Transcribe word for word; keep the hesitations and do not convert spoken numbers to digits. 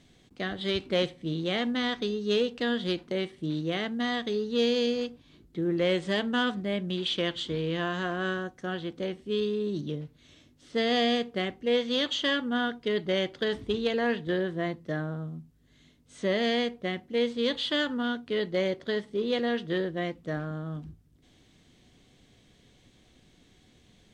Quand j'étais fille à marier, quand j'étais fille à marier, tous les amants venaient m'y chercher. Ah, quand j'étais fille, c'est un plaisir charmant que d'être fille à l'âge de vingt ans. C'est un plaisir charmant que d'être fille à l'âge de vingt ans.